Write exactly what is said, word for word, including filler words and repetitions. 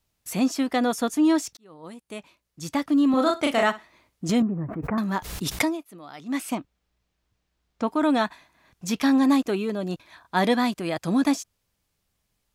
専修科の卒業式を終えて自宅に戻ってから準備の時間はいっかげつもありません。ところが時間がないというのにアルバイトや友達